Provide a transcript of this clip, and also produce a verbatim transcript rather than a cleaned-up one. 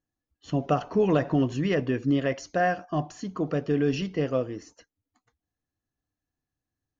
Son parcours l'a conduit à devenir expert en psychopathologie terroriste.